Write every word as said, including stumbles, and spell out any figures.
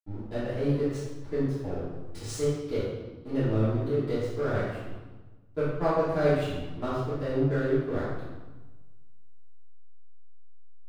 obeyed its principle to seek death in a moment of desperation. The provocation must have been very great.